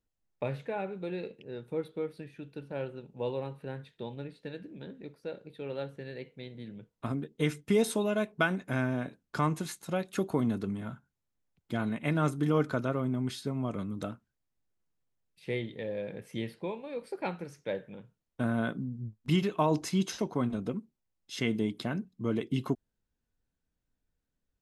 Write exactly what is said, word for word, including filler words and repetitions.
Başka abi böyle e, first person shooter tarzı Valorant falan çıktı. Onları hiç denedin mi? Yoksa hiç oralar senin ekmeğin değil mi? Abi F P S olarak ben e, Counter Strike çok oynadım ya. Yani en az bir LoL kadar oynamışlığım var onu da. Şey e, C S G O mu yoksa Counter Strike mi? E, bir nokta altıyı çok oynadım şeydeyken böyle ilkokul